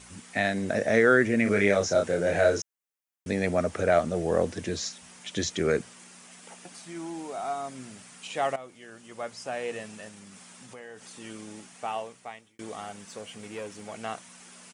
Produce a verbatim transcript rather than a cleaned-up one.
And I, I urge anybody else out there that has something they want to put out in the world to just to just do it. To um, shout out your, your website and, and where to follow find you on social medias and whatnot.